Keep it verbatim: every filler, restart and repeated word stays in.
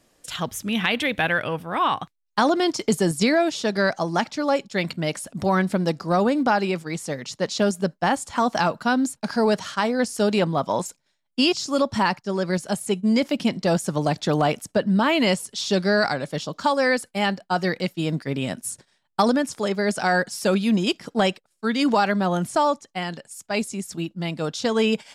It helps me hydrate better overall. Element is a zero-sugar electrolyte drink mix born from the growing body of research that shows the best health outcomes occur with higher sodium levels. Each little pack delivers a significant dose of electrolytes, but minus sugar, artificial colors, and other iffy ingredients. Element's flavors are so unique, like fruity watermelon salt and spicy sweet mango chili,